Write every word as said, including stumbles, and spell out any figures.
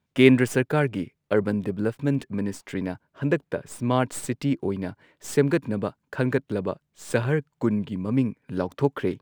ꯀꯦꯟꯗ꯭ꯔ ꯁꯔꯀꯥꯔꯒꯤ urban development ꯃꯤꯅꯤꯁꯇ꯭ꯔꯤꯅ ꯍꯟꯗꯛꯇ ꯁ꯭ꯃꯥꯔꯠ ꯁꯤꯇꯤ ꯑꯣꯏꯅ ꯁꯦꯝꯒꯠꯅꯕ ꯈꯟꯒꯠꯂꯕ ꯁꯍꯔ ꯀꯨꯟꯒꯤ ꯃꯃꯤꯡ ꯂꯥꯎꯊꯣꯛꯈ꯭ꯔꯦ꯫